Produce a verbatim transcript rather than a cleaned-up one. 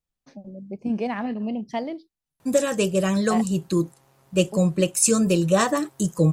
البتنجان عملوا منه مخلل؟ Hembra de gran longitud, de complexión delgada y con